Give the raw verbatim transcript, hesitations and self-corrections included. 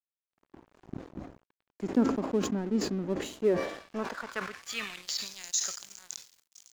ты так похож на алису ну вообще ну ты хотя бы тему не сменяешь как она